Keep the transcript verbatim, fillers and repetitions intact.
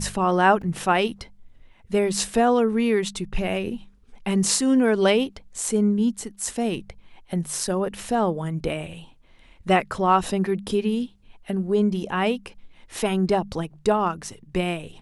fall out and fight, there's fell arrears to pay, and soon or late sin meets its fate, and so it fell one day. That claw-fingered Kitty and Windy Ike fanged up like dogs at bay.